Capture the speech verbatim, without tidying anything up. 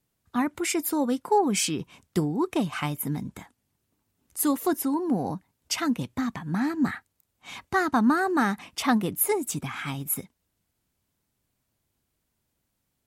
而不是作为故事读给孩子们的。祖父祖母唱给爸爸妈妈，爸爸妈妈唱给自己的孩子。